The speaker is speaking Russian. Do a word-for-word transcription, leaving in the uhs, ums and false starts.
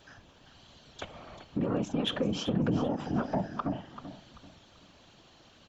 Белоснежка и семь гномов на окко.